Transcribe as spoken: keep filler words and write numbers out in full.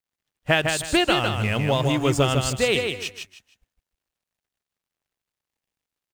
had spit on him while he was on stage.